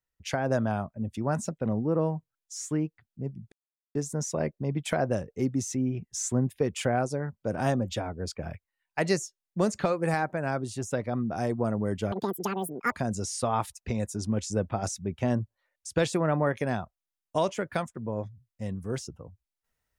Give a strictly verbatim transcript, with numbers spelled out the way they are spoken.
try them out. And if you want something a little sleek, maybe business-like, maybe try the A B C Slim Fit trouser. But I am a joggers guy. I just, once COVID happened, I was just like, I'm, I want to wear joggers, joggers and all kinds of soft pants as much as I possibly can, especially when I'm working out. Ultra comfortable and versatile.